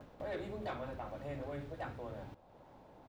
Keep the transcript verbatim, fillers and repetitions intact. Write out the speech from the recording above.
เฮ้ยพี่เพิ่งกลับมาจากต่างประเทศนะเว้ยพี่ไปกักตัวเลย